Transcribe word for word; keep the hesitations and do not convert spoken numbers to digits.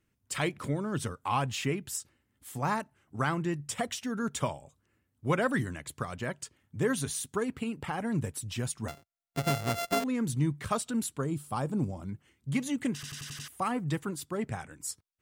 Tight corners or odd shapes? Flat, rounded, textured, or tall? Whatever your next project, there's a spray paint pattern that's just right. Petroleum's new Custom Spray five in one gives you control five different spray patterns.